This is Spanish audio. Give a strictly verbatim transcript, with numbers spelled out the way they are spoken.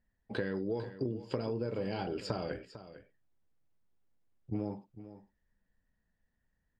que hubo un fraude real, ¿sabes? Como,